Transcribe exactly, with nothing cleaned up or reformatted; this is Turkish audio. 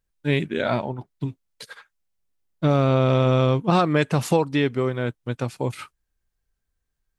Neydi ya, unuttum. Ee, ha, Metafor diye bir oyun, evet, Metafor.